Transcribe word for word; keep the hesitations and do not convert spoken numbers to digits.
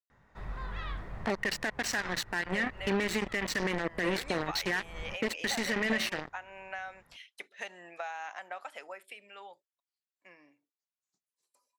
El que està passant a Espanya, i més intensament al País Valencià, és precisament això. Anh chụp hình và anh đó có thể quay phim luôn. Ừ.